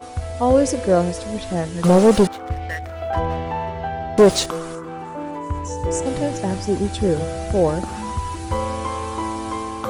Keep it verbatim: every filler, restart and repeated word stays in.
Always a girl has to pretend her never did. Which sometimes absolutely true. Four.